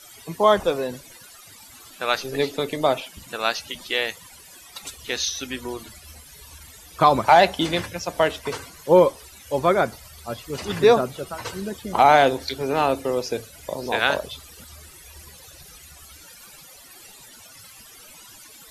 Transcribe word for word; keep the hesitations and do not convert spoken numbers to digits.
Não importa, velho. Relaxa. Os negros estão aqui embaixo. Relaxa que aqui é... que é submundo. Calma. Ah, é aqui, vem pra essa parte aqui. Ô, ô vagabundo. Acho que você já tá vindo aqui. Ah, eu não consigo fazer nada pra você. Fala, não, pode.